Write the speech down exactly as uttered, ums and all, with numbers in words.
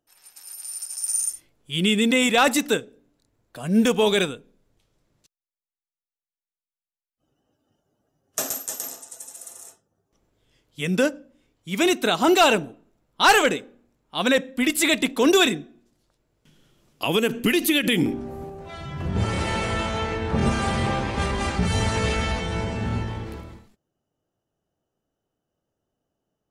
ഇനി നിന്നെ ഈ രാജ്യത്ത് കണ്ടുപോകരുത്. എന്ത്? ഇവനിത്ര അഹങ്കാരമോ? ആരവിടെ? അവനെ പിടിച്ചുകെട്ടി കൊണ്ടുവരിൻ. അവനെ പിടിച്ചുകെട്ടിൻ.